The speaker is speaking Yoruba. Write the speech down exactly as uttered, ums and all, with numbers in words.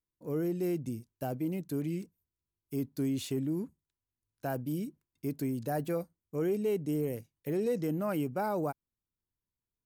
orílẹ̀-èdè tàbí nítorí ètò ìṣèlú tàbí ètò ìdájọ́ orílẹ̀-èdè rẹ̀. orílẹ̀-èdè náà ìbáà wà